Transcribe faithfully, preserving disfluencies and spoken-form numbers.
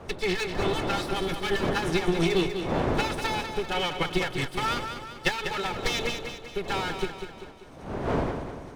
Jitihadi Mombasa wamefanya kazi ya muhimu. Sasa tutawapatia vifaa. Jambo la pili, tuta